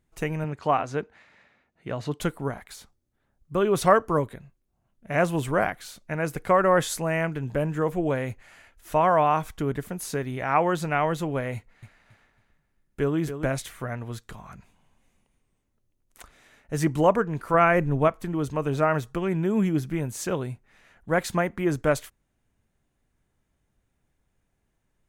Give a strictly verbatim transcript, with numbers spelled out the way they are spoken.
taken in the closet. He also took Rex. Billy was heartbroken, as was Rex, and as the car door slammed and Ben drove away, far off to a different city, hours and hours away, Billy's Billy. best friend was gone. As he blubbered and cried and wept into his mother's arms, Billy knew he was being silly. Rex might be his best friend.